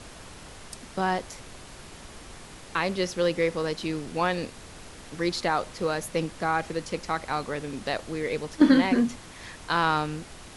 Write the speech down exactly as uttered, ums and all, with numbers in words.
But I'm just really grateful that you, one, reached out to us. Thank God for the TikTok algorithm that we were able to connect. um,